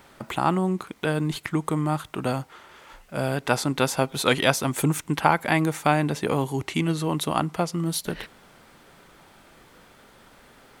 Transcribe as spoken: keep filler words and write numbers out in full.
Planung äh, nicht klug gemacht oder äh, das und das ist euch erst am fünften Tag eingefallen, dass ihr eure Routine so und so anpassen müsstet?